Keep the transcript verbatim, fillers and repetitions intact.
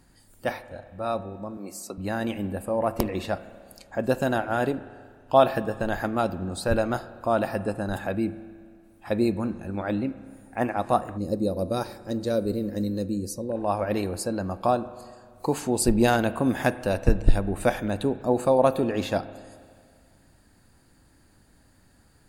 تحت باب ضم الصبيان عند فورة العشاء. حدثنا عارم قال حدثنا حماد بن سلمة قال حدثنا حبيب حبيب المعلم عن عطاء بن أبي رباح عن جابر عن النبي صلى الله عليه وسلم قال: كفوا صبيانكم حتى تذهب فحمة أو فورة العشاء.